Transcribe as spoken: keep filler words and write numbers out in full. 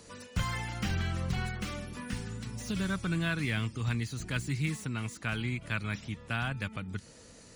Saudara pendengar yang Tuhan Yesus kasihi, senang sekali karena kita dapat ber